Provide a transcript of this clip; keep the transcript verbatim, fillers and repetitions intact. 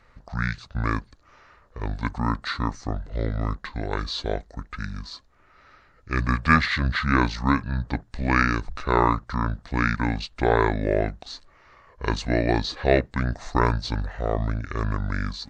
Greek myth and literature from Homer to Isocrates. In addition, she has written the play of character in Plato's dialogues, as well as helping friends and harming enemies